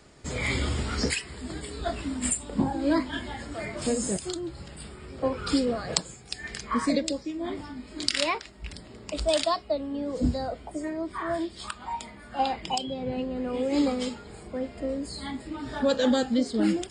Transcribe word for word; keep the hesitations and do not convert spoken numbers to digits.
What is that? Pokemon. You see the Pokemon? Yeah. If I got the new, the coolest ones, and, and then I'm gonna win and fight those. What about this one?